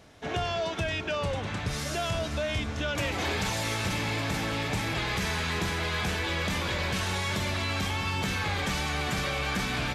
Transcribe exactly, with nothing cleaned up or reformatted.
No, they know. No, they done it.